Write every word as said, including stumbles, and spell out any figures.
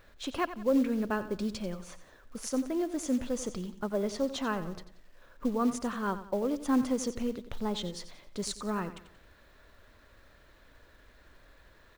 She kept wondering about the details, with something of the simplicity of a little child who wants to have all its anticipated pleasures described